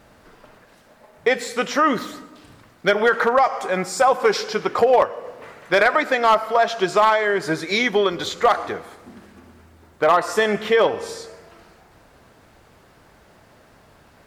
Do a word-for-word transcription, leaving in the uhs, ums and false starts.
It's the truth that we're corrupt and selfish to the core, that everything our flesh desires is evil and destructive, that our sin kills.